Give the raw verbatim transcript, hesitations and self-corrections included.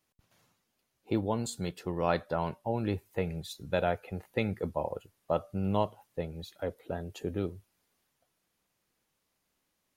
He wants me to write down only things that I can think about but not things I plan to do.